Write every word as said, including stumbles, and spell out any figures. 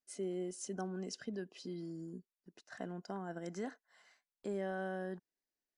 C'est c'est dans mon esprit depuis depuis très longtemps, à vrai dire. Et euh,